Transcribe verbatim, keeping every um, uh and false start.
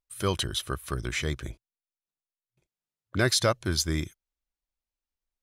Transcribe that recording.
filters for further shaping. Next up is the